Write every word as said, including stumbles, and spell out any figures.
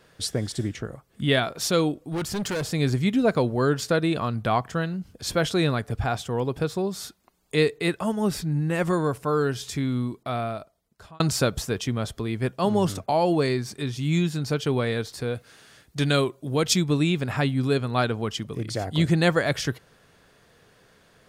things to be true. Yeah. So what's interesting is if you do like a word study on doctrine, especially in like the pastoral epistles, it, it almost never refers to uh, concepts that you must believe. It almost mm-hmm. always is used in such a way as to denote what you believe and how you live in light of what you believe. Exactly. You can never extricate